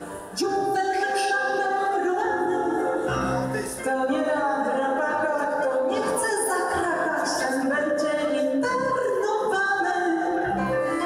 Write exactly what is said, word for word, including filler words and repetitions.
To nie da drapaka, kto nie chce zakrakać, ten będzie internowany.